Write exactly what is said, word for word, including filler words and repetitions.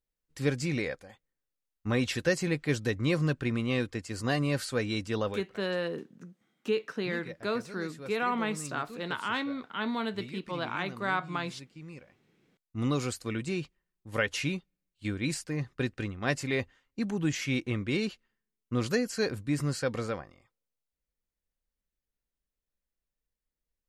твердили это. Мои читатели каждодневно применяют эти знания в своей деловой практике. Get cleared, go through, get all my stuff, and I'm I'm one of the people that I grab my. Множество людей, врачи, юристы, предприниматели и будущие эм би эй нуждаются в бизнес-образовании.